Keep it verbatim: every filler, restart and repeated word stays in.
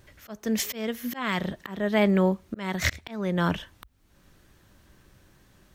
fod yn ffurf fer ar yr enw Merch Elinor.